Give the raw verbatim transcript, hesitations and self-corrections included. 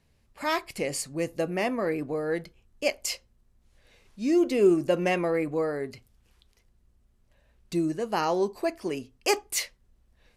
Practice with the memory word it. You do the memory word. Do the vowel quickly. It.